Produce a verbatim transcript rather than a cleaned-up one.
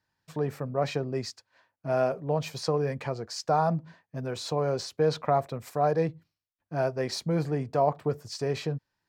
from Russia leased uh, launch facility in Kazakhstan in their Soyuz spacecraft on Friday. Uh, they smoothly docked with the station.